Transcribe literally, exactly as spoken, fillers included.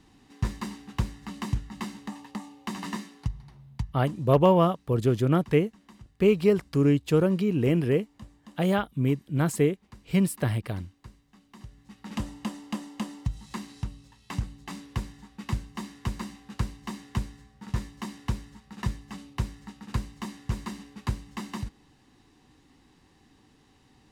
ᱟᱡ ᱵᱟᱵᱟᱣᱟᱜ ᱯᱨᱚᱡᱳᱡᱚᱱᱟ ᱛᱮ ᱯᱮᱜᱮᱞ ᱛᱩᱨᱩᱭ ᱪᱳᱣᱨᱚᱝᱜᱤ ᱞᱮᱱ ᱨᱮ ᱟᱭᱟᱜ ᱢᱤᱫ ᱱᱟᱥᱮ ᱦᱤᱸᱥ ᱛᱟᱦᱮᱸᱠᱟᱱ ᱾